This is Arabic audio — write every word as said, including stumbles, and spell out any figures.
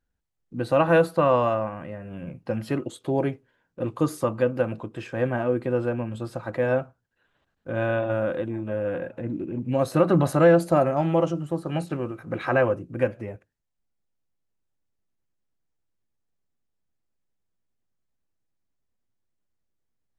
بصراحة يا اسطى، يعني تمثيل أسطوري. القصة بجد ما كنتش فاهمها قوي كده زي ما المسلسل حكاها. آه، ال- ال- المؤثرات البصرية يا اسطى، أنا أول مرة أشوف مسلسل مصري بال- بالحلاوة دي بجد يعني.